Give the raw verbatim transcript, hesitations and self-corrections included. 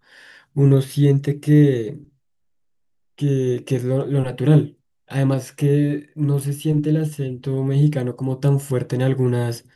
Uno siente que, que, que es lo, lo natural. Además que no se siente el acento mexicano como tan fuerte en algunas